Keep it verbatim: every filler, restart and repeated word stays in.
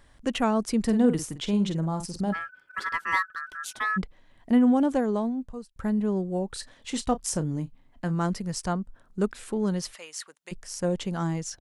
The child seemed to notice the change in the master's manner, and in one of their long postprandial walks she stopped suddenly, and mounting a stump, looked full in his face with big searching eyes.